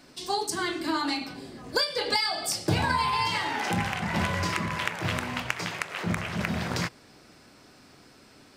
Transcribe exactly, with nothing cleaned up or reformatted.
Full-time comic, Linda Belt. Give her a hand.